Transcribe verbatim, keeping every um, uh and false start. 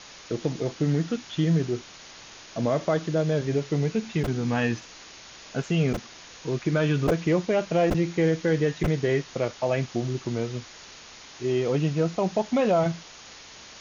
Eu, sou- eu fui muito tímido. A maior parte da minha vida eu fui muito tímido, mas, assim, o, o que me ajudou aqui eu fui atrás de querer perder a timidez para falar em público mesmo. E hoje em dia eu sou um pouco melhor.